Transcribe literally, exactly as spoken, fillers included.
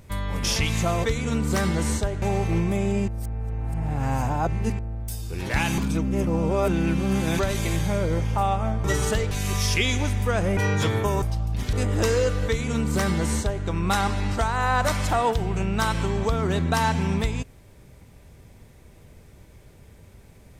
Und Skikau und seine Zeit oben me. Land a little breaking her heart. The sake that she was brave. So both her feelings and the sake of my pride, I told her not to worry about me.